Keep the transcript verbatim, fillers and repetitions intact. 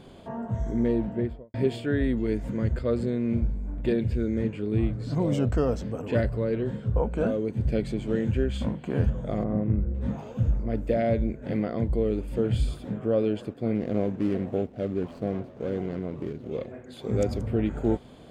We made baseball history with my cousin getting to the major leagues. Who's uh, your cousin, by the way? Jack Leiter. Okay. Uh, with the Texas Rangers. Okay. Um, my dad and my uncle are the first brothers to play in the M L B, and both have their sons play in the M L B as well. So that's a pretty cool